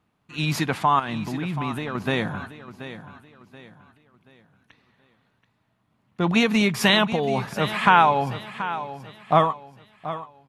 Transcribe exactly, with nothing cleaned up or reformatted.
easy to find. Believe me, they are there. But we have the example of how our, our